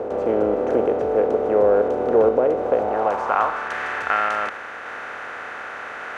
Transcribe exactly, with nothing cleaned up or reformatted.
to tweak it to fit with your, your life and your lifestyle. Um,